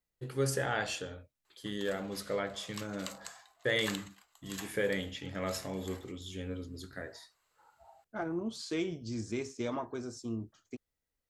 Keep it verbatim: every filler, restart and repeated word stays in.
O que você acha que a música latina tem de diferente em relação aos outros gêneros musicais? Cara, eu não sei dizer se é uma coisa assim,